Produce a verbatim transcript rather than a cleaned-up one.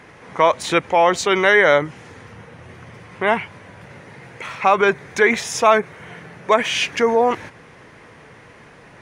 got surprisingly, um, yeah, Paradiso restaurant.